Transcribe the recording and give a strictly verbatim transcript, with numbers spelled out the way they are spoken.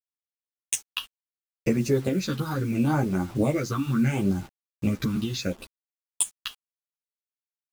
ebicweka bishatu ahari munaana waabazamu munaana nootunga ishatu.